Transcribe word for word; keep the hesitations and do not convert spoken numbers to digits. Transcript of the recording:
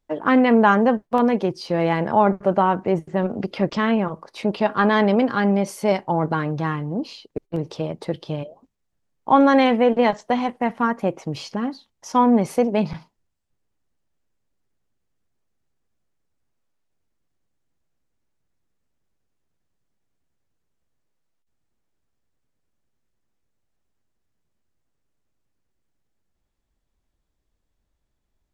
Annemden de bana geçiyor yani orada da bizim bir köken yok. Çünkü anneannemin annesi oradan gelmiş ülkeye, Türkiye'ye. Ondan evveliyatı da hep vefat etmişler. Son nesil benim.